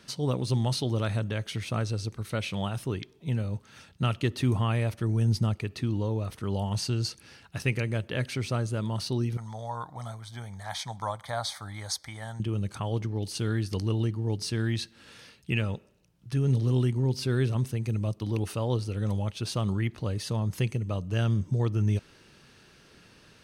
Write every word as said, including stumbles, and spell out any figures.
So that was a muscle that I had to exercise as a professional athlete, you know, not get too high after wins, not get too low after losses. I think I got to exercise that muscle even more when I was doing national broadcasts for E S P N, doing the College World Series, the Little League World Series. You know, doing the Little League World Series, I'm thinking about the little fellas that are going to watch this on replay. So I'm thinking about them more than the